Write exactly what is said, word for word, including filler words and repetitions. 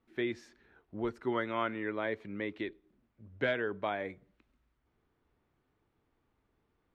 face what's going on in your life and make it better by